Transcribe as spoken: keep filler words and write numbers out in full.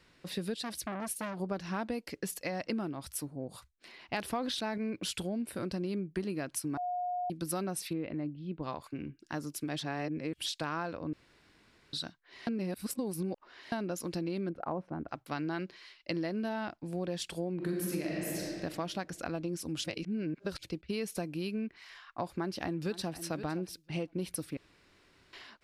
Für Wirtschaftsminister Robert Habeck ist er immer noch zu hoch. Er hat vorgeschlagen, Strom für Unternehmen billiger zu machen, die besonders viel Energie brauchen. Also zum Beispiel Stahl und das Unternehmen ins Ausland abwandern, in Länder, wo der Strom günstiger ist. Der Vorschlag ist allerdings umstritten. Die F D P ist dagegen, auch manch ein Wirtschaftsverband hält nicht so viel.